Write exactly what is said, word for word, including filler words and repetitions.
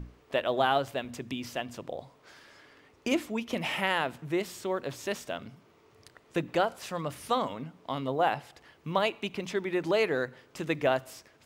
that allows them to be sensible. If we can have this sort of system, the guts from a phone on the left might be contributed later to the guts